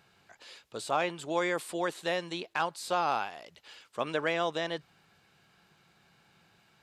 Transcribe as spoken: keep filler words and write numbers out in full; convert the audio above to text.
Poseidon's warrior fourth, then the outside. From the rail, then it